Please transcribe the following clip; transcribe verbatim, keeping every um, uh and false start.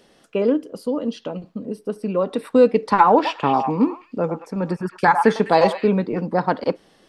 Geld so entstanden ist, dass die Leute früher getauscht haben. Da gibt es immer dieses klassische Beispiel mit, irgendwer hat